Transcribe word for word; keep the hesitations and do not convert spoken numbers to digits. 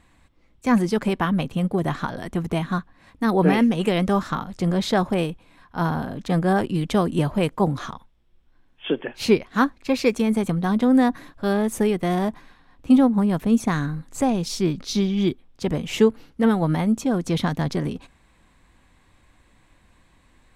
这样子就可以把每天过得好了，对不对哈？那我们每一个人都好，整个社会呃，整个宇宙也会共好。是的，是。好，这是今天在节目当中呢，和所有的听众朋友分享《在世之日》这本书。那么我们就介绍到这里。